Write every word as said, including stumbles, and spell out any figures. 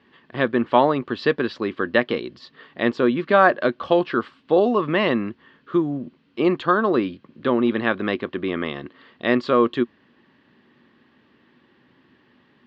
have been falling precipitously for decades. And so you've got a culture full of men who internally don't even have the makeup to be a man. And so to